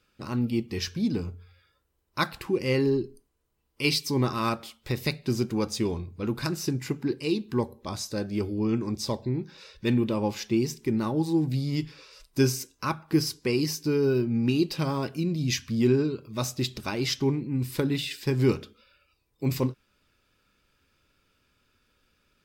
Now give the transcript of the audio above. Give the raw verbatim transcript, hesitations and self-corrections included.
angeht, der Spiele, aktuell echt so eine Art perfekte Situation. Weil du kannst den Triple A Blockbuster dir holen und zocken, wenn du darauf stehst, genauso wie das abgespacede Meta-Indie-Spiel, was dich drei Stunden völlig verwirrt. Und von